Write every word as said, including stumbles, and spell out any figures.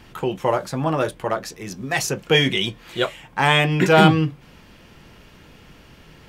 cool products, and one of those products is Mesa Boogie. Yep. And um,